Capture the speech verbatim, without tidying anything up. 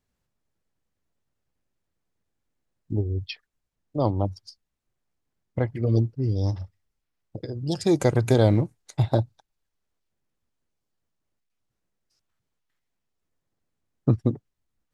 De hecho, no más. Prácticamente eh, viaje de carretera, ¿no?